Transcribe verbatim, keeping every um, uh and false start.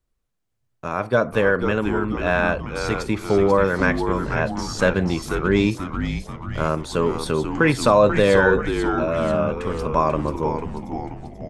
Uh, I've got their minimum at sixty-four, their maximum at seventy-three. Um, so so pretty solid there uh, towards the bottom of the